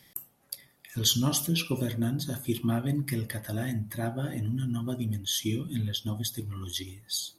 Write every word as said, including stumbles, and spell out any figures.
Els nostres governants afirmaven que el català entrava en una nova dimensió en les noves tecnologies.